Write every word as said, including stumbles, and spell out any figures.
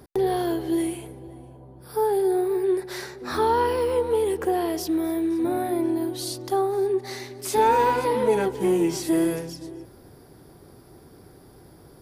Lovely, all alone, heart made of glass, my mind of stone, tear me to pieces.